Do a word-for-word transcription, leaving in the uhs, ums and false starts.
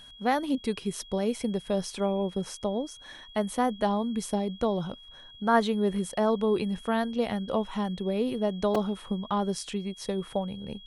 Then he took his place in the first row of the stalls and sat down beside Dolokhov, nudging with his elbow in a friendly and off-hand way that Dolokhov whom others treated so fawningly.